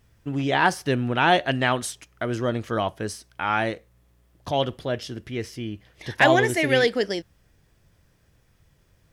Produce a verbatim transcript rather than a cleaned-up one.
we asked them, when I announced I was running for office, I called a pledge to the P S C. To I want to say city. really quickly,